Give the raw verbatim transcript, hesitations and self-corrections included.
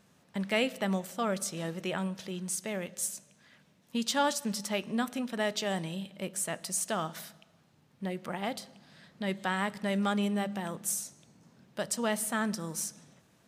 and gave them authority over the unclean spirits. He charged them to take nothing for their journey except a staff, no bread, no bag, no money in their belts, but to wear sandals